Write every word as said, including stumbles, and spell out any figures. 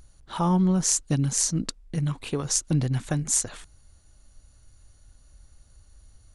Harmless, innocent, innocuous and inoffensive.